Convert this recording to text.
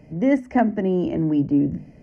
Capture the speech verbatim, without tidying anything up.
this company and we do